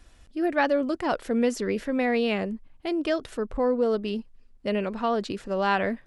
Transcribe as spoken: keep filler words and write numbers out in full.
You had rather look out for misery for Marianne, and guilt for poor Willoughby, than an apology for the latter.